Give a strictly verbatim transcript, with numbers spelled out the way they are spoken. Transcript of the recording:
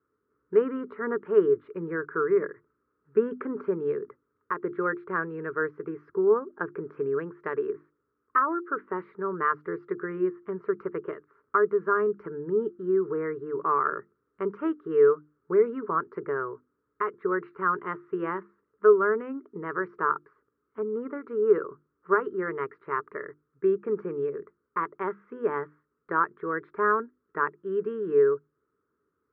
Maybe turn a page in your career. Be continued at the Georgetown University School of Continuing Studies. Our professional master's degrees and certificates are designed to meet you where you are and take you where you want to go. At Georgetown S C S, the learning never stops, and neither do you. Write your next chapter. Be continued at s c s dot georgetown dot e d u